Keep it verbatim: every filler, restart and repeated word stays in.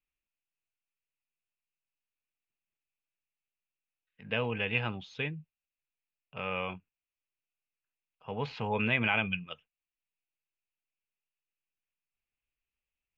دولة ليها نصين. آه هو بص، هو منين من العالم بالمغرب.